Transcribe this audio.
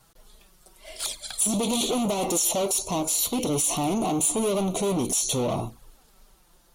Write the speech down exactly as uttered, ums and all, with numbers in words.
Sie beginnt unweit des Volksparks Friedrichshain am früheren Königstor.